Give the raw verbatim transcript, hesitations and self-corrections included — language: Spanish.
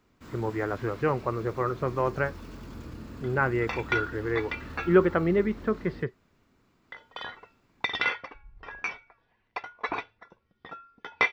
que movía la situación. Cuando se fueron esos dos o tres, nadie cogió el relevo. Y lo que también he visto que se...